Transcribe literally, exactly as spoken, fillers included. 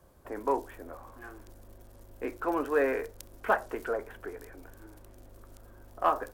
in books, you know. Yeah. It comes with practical experience. Mm. Okay.